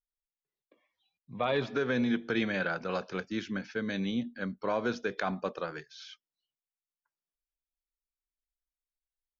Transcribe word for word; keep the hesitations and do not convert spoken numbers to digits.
Va esdevenir primera de l'atletisme femení en proves de camp a través.